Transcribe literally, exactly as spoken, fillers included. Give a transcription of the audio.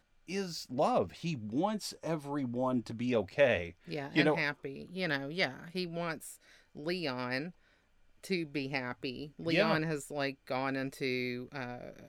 is love. He wants everyone to be okay. Yeah, you and know, happy. You know, yeah. He wants Leon to be happy. Leon yeah. has, like, gone into uh,